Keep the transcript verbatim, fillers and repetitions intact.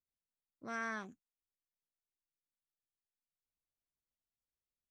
ว่าง